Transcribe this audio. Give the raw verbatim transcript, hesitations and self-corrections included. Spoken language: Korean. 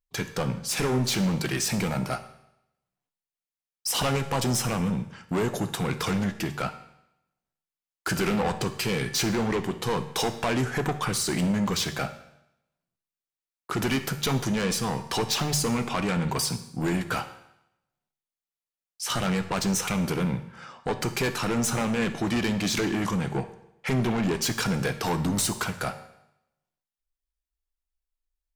됐던 새로운 질문들이 생겨난다. 사랑에 빠진 사람은 왜 고통을 덜 느낄까? 그들은 어떻게 질병으로부터 더 빨리 회복할 수 있는 것일까? 그들이 특정 분야에서 더 창의성을 발휘하는 것은 왜일까? 사랑에 빠진 사람들은 어떻게 다른 사람의 보디랭귀지를 읽어내고 행동을 예측하는 데 더 능숙할까?